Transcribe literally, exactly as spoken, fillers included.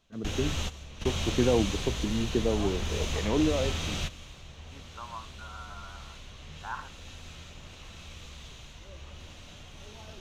الامريكيه، شفته كده واتبسطت بيه كده و... يعني قول لي رايك فيه. أكيد طبعا ده ده أحد